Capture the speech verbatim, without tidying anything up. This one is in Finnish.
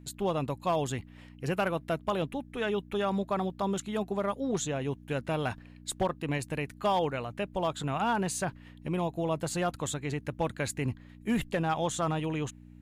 tuotantokausi. Ja se tarkoittaa, että paljon tuttuja juttuja on mukana, mutta on myöskin jonkun verran uusia juttuja tällä Sporttimeisterit-kaudella. Teppo Laaksonen on äänessä ja minua kuullaan tässä jatkossakin sitten podcastin yhtenä osana. Julius